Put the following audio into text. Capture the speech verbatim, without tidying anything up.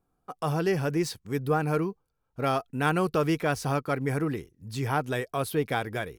अहले हदिस विद्वानहरू र नानौतवीका सहकर्मीहरूले जिहादलाई अस्वीकार गरे।